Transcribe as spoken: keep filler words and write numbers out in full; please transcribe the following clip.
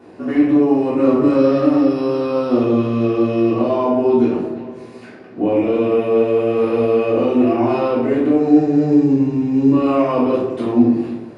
بدون ما أعبد ولا أنا عابد ما عبدتم